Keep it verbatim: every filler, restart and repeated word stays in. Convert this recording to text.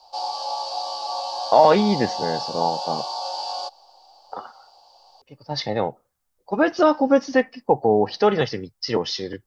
ああ、いいですね、それはまた。あ、結構確かにでも、個別は個別で結構こう、一人の人にみっちり教える